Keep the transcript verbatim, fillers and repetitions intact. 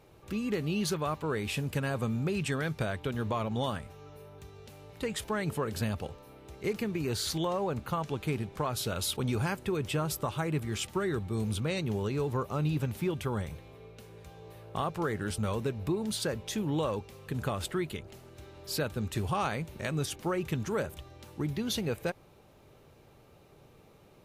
Speed and ease of operation can have a major impact on your bottom line. Take spraying, for example. It can be a slow and complicated process when you have to adjust the height of your sprayer booms manually over uneven field terrain. Operators know that booms set too low can cause streaking. Set them too high and the spray can drift, reducing effect.